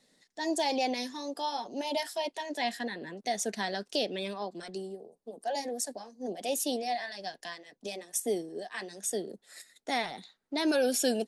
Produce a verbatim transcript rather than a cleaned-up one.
ตั้งใจเรียนในห้องก็ไม่ได้ค่อยตั้งใจขนาดนั้น แต่สุดท้ายแล้วเกรดมันยังออกมาดีอยู่ หนูก็เลยรู้สึกว่าหนูไม่ได้ซีเรียสอะไรกับการแบบเรียนหนังสืออ่านหนังสือ แต่ได้มารู้ซึ้ง